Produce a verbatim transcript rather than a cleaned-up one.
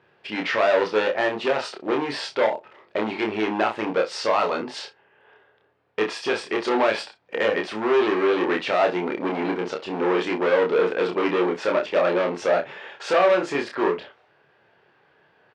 few trails there, and just when you stop and you can hear nothing but silence, it's just, it's almost, it's really, really recharging when you live in such a noisy world as, as we do with so much going on. So silence is good.